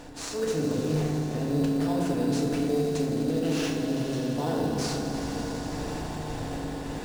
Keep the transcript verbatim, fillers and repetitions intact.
Certainly, and the confidence of people to diminish violence.